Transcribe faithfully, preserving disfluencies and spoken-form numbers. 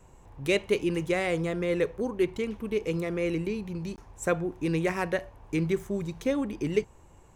guerte ina jeeya ñamele ɓurɗe tengtude e ñamele leydi ndi saabu ina yahada e ndefuuji kewɗi e leƴƴi